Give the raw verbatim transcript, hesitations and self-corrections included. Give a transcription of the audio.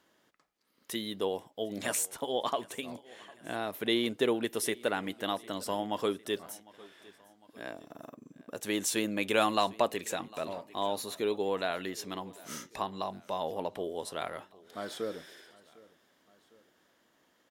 tid och ångest och allting. Uh, för det är inte roligt att sitta där mitt i natten och så har man skjutit uh, ett vildsvin med grön lampa till exempel. Ja, och så ska du gå där och lysa med någon pannlampa och hålla på och sådär. Nej, så är det.